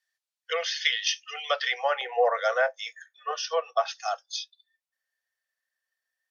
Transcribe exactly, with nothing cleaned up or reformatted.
Els fills d'un matrimoni morganàtic no són bastards.